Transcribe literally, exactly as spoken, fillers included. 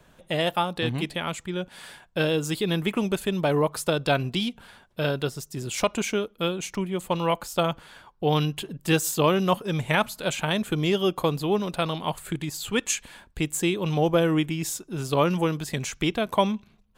Ära der mhm. G T A-Spiele, äh, sich in Entwicklung befinden bei Rockstar Dundee. Äh, das ist dieses schottische äh, Studio von Rockstar. Und das soll noch im Herbst erscheinen für mehrere Konsolen, unter anderem auch für die Switch. P C und Mobile Release sollen wohl ein bisschen später kommen.